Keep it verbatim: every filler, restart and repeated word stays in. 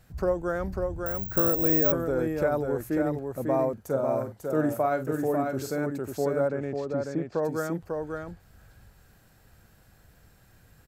program program currently of currently the cattle, of the we're, feeding, cattle we're feeding about, about uh, thirty-five to forty percent are for that N H T C program. program.